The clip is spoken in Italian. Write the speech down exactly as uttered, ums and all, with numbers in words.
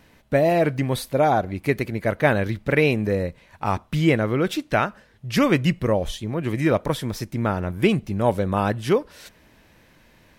per dimostrarvi che Tecnica Arcana riprende a piena velocità, giovedì prossimo, giovedì della prossima settimana, ventinove maggio,